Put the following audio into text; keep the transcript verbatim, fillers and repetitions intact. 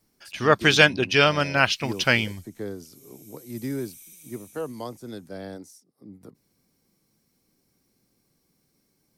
to represent the German national team. Because what you do is you prepare months in advance. The